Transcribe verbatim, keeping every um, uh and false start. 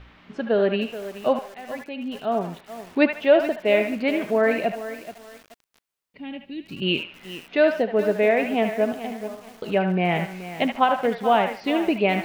responsibility over everything he owned. With Joseph there, he didn't worry about what kind of food to eat. Joseph was a very handsome and young man, and Potiphar's wife soon began